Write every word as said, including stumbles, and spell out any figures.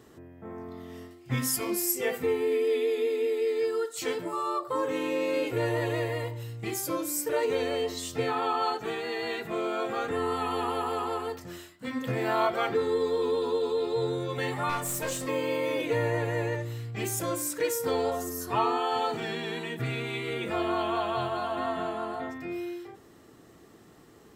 Isus e viu, ce bucurie, Isus trăiește adevărat. Întreaga lume a să știe, Isus Hristos a înviat.